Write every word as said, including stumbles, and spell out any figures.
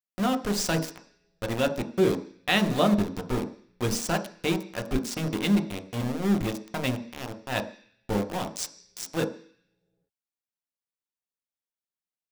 not precisely, but he left it through, and London to boot, with such haste as would seem to indicate he knew his coming hand had, for once, slipped.